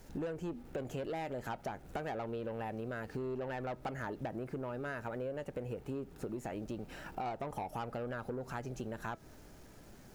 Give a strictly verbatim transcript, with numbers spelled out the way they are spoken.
เรื่องที่เป็นเคสแรกเลยครับจากตั้งแต่เรามีโรงแรมนี้มาคือโรงแรมเราปัญหาแบบนี้คือน้อยมากครับอันนี้น่าจะเป็นเหตุที่สุดวิสัยจริงๆต้องขอความกรุณาคุณลูกค้าจริงๆนะครับ